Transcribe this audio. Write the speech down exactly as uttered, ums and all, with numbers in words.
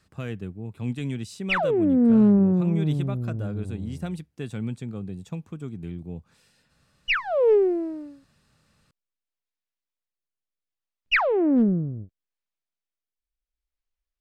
높아야 되고 경쟁률이 심하다 보니까 뭐 확률이 희박하다. 그래서 이십, 삼십 대 젊은층 가운데 이제 청포족이 늘고